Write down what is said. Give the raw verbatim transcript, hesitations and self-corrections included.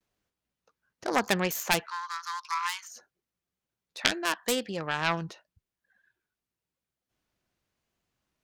Don't let them recycle those old lies. Turn that baby around.